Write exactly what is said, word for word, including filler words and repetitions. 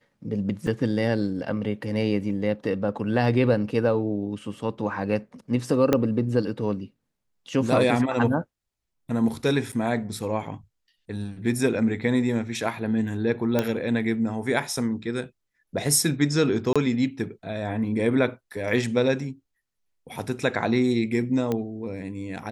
بالبيتزات اللي هي الامريكانيه دي اللي هي بتبقى كلها جبن كده وصوصات وحاجات. نفسي اجرب البيتزا الايطالي. تشوفها لا او يا عم، تسمع انا عنها؟ انا مختلف معاك بصراحة. البيتزا الامريكاني دي مفيش احلى منها، اللي هي كلها غرقانة جبنة. هو في احسن من كده؟ بحس البيتزا الايطالي دي بتبقى يعني جايب لك عيش بلدي وحاطط لك عليه جبنة، ويعني